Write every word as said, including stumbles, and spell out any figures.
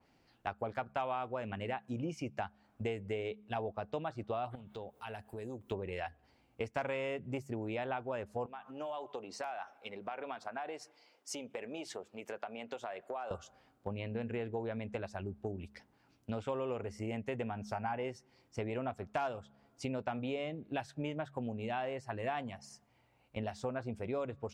la cual captaba agua de manera ilícita desde la Bocatoma situada junto al acueducto veredal. Esta red distribuía el agua de forma no autorizada en el barrio Manzanares sin permisos ni tratamientos adecuados, poniendo en riesgo obviamente la salud pública. No solo los residentes de Manzanares se vieron afectados, sino también las mismas comunidades aledañas en las zonas inferiores por